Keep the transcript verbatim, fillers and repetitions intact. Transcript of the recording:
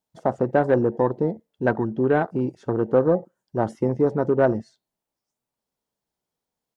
facetas del deporte, la cultura y, sobre todo, las ciencias naturales.